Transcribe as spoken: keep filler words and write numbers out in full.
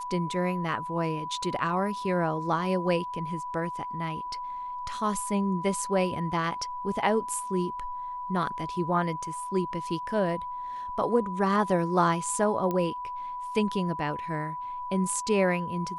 And during that voyage did our hero lie awake in his berth at night, tossing this way and that, without sleep. Not that he wanted to sleep if he could, but would rather lie so awake, thinking about her, and staring into